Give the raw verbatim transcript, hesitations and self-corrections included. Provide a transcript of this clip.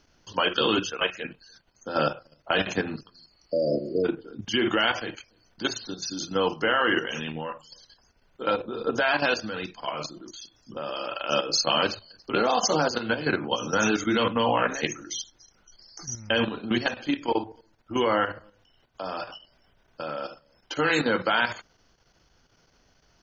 my village, and I can uh, I can uh, geographic distance is no barrier anymore. Uh, that has many positives uh, uh, sides, but it also has a negative one. That is, we don't know our neighbors, mm. and we have people who are uh, uh, turning their back